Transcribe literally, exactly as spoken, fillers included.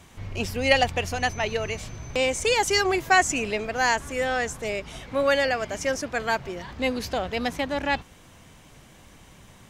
instruir a las personas mayores. Eh, sí, ha sido muy fácil, en verdad, ha sido este, muy buena la votación, súper rápida. Me gustó, demasiado rápido.